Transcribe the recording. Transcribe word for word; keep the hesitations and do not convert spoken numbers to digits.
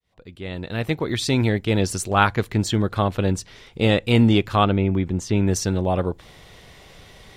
Again, and I think what you're seeing here again is this lack of consumer confidence in, in the economy. We've been seeing this in a lot of